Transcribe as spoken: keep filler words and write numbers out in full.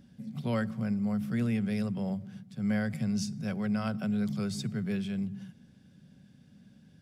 Chloroquine more freely available to Americans that were not under the close supervision